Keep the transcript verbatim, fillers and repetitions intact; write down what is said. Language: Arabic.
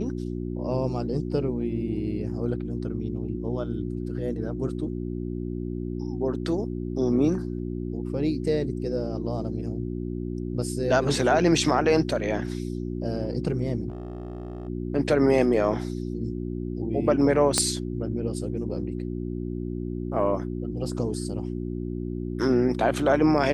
اه مع الانتر، وهقول لك الانتر مين، واللي هو البرتغالي ده بورتو، بورتو ومين؟ وفريق تالت كده الله اعلم ايه هو، بس لا بس بورتو. الاهلي مش مع الانتر يعني. آه انتر ميامي. انتر ميامي اه. مم. وبالميراس. وبالميراس جنوب امريكا. اه. بالميراس قوي الصراحه. أمم، انت عارف الاهلي مؤهل